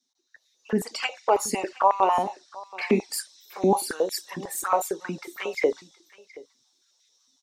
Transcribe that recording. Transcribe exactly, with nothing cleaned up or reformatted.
He was attacked by Sir Eyre Coote's forces and decisively defeated.